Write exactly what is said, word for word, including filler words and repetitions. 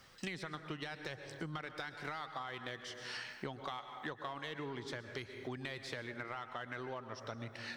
Niin sanottu jäte ymmärretään raaka-aineeksi, jonka, joka on edullisempi kuin neitseellinen raaka-aine luonnosta, niin